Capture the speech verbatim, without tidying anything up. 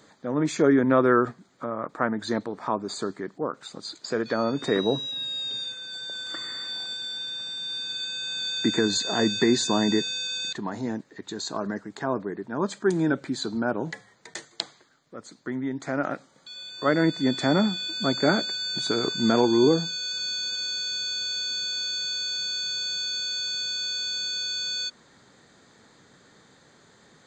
Now let me show you another uh, prime example of how this circuit works. Let's set it down on the table. Because I baselined it to my hand, it just automatically calibrated. Now let's bring in a piece of metal. Let's bring the antenna right underneath the antenna, like that. It's a metal ruler.